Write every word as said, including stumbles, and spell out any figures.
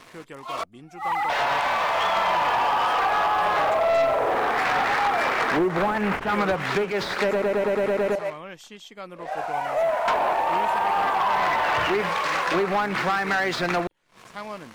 그 결과 민주당과 We've won some of the biggest 상황을 실시간으로 보도하면서 We've, we've won primaries in the 상원은